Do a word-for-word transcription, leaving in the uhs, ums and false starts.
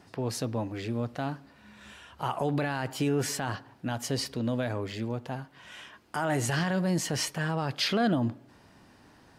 spôsobom života a obrátil sa na cestu nového života, ale zároveň sa stáva členom